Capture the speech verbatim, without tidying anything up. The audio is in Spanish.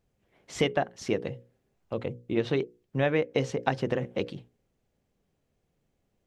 Z siete. Ok. Y yo soy nueve S H tres X.